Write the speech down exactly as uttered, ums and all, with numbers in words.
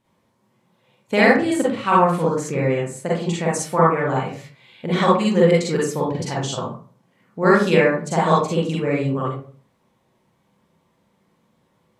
Therapy is a powerful experience that can transform your life and help you live it to its full potential. We're here to help take you where you want it.